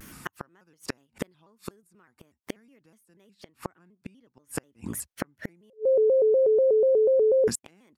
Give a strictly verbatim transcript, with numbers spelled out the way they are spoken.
For Mother's Day, then Whole Foods Market. They're your destination for unbeatable savings from premium and